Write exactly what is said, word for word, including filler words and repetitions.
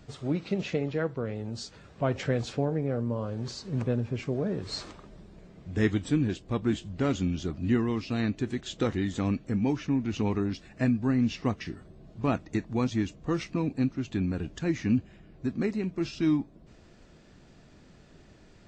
We can change our brains by transforming our minds in beneficial ways. Davidson has published dozens of neuroscientific studies on emotional disorders and brain structure, but it was his personal interest in meditation that made him pursue